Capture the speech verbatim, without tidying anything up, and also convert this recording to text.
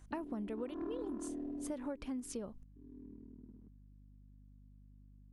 I wonder what it means, said Hortensio.